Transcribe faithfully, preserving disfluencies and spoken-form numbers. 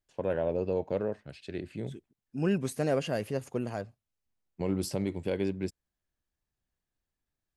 اتفرج على ده وده واقرر هشتري ايه فيهم. مول البستان يا باشا هيفيدك في كل حاجه. مول البستان بيكون فيه اجهزه بلاي